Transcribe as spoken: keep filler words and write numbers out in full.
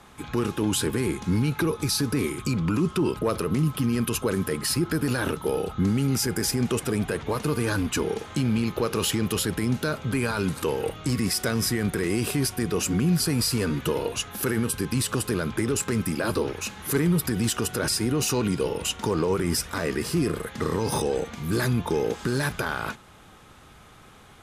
Puerto U S B, micro S D y Bluetooth, cuatro mil quinientos cuarenta y siete de largo, mil setecientos treinta y cuatro de ancho y mil cuatrocientos setenta de alto, y distancia entre ejes de dos mil seiscientos, frenos de discos delanteros ventilados, frenos de discos traseros sólidos, colores a elegir: rojo, blanco, plata.